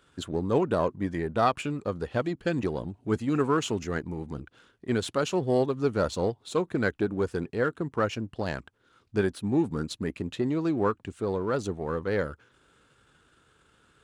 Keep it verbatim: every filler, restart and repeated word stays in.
will no doubt be the adoption of the heavy pendulum with universal joint movement in a special hold of the vessel so connected with an air compression plant that its movements may continually work to fill a reservoir of air.